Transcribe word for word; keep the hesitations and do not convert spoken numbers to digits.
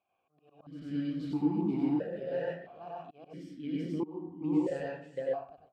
Sesungguhnya adalah Yesus bisa dapat